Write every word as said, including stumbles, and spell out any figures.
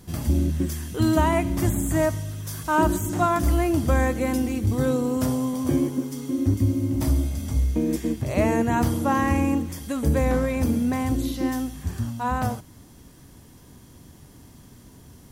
like a sip of sparkling burgundy brew. And I find the very mention of